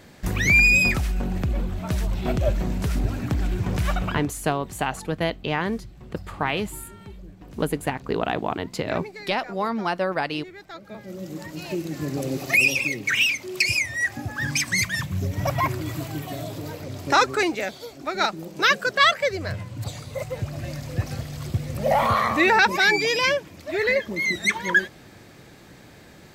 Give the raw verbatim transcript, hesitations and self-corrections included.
I'm so obsessed with it, and the price was exactly what I wanted to. Get warm weather ready. Tak اینجا. بگو. نکو ترک دیدم. Do you have fun, Julie? Julie?